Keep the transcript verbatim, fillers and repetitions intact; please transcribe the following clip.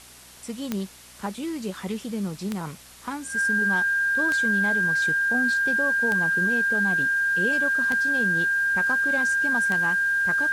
次に、加重寺春秀の次男、範進が当主になるも出奔して動向が不明となり、永禄はちねんに高倉助政が高